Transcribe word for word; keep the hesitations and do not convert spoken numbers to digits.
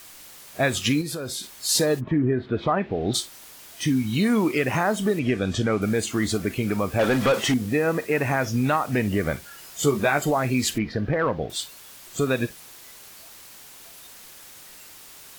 As Jesus said to his disciples, to you it has been given to know the mysteries of the kingdom of heaven, but to them it has not been given. So that's why he speaks in parables. So that it